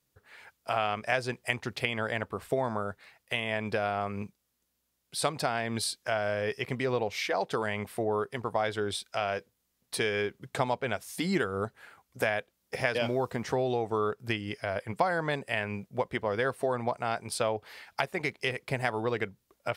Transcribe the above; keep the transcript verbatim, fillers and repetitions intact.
um, as an entertainer and a performer. And um, sometimes uh, it can be a little sheltering for improvisers uh, to come up in a theater that has yeah. more control over the uh, environment and what people are there for and whatnot. And so I think it, it can have a really good uh,